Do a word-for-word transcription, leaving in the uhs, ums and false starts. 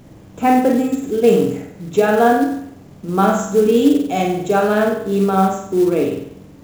Tampines Link Jalan Mastuli and Jalan Emas Urai